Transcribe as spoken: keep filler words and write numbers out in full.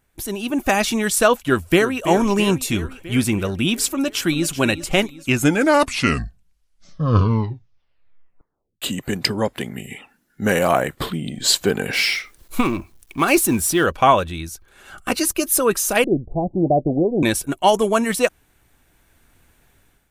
and even fashion yourself your very, your very own lean-to very, very, using very, the leaves from the trees when a tent isn't an option. Oh. Keep interrupting me. May I please finish? Hmm. My sincere apologies. I just get so excited talking about the wilderness and all the wonders it...